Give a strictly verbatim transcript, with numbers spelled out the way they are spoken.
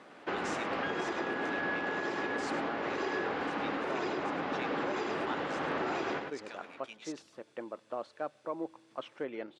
दो हज़ार पच्चीस सितंबर दस का प्रमुख ऑस्ट्रेलियन